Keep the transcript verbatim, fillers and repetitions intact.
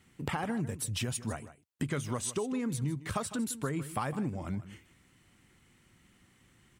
pattern that's just right. Because Rust-Oleum's new Custom Spray five in one